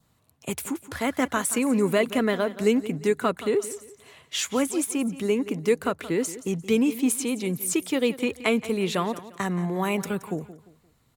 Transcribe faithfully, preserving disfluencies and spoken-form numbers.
Êtes-vous prête à passer aux nouvelles caméras Blink deux K plus? Choisissez Blink deux K plus et bénéficiez d'une sécurité intelligente à moindre coût.